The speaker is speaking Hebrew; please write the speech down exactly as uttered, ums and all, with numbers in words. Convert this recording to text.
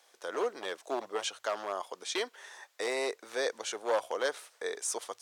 את הלול, נאבקו במשך כמה חודשים, ובשבוע החולף סוף